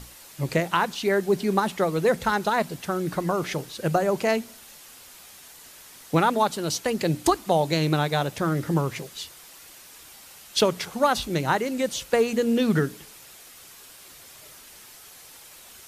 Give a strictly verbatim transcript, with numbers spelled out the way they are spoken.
Okay, I've shared with you my struggle. There are times I have to turn commercials. Everybody okay? When I'm watching a stinking football game and I got to turn commercials. So trust me, I didn't get spayed and neutered.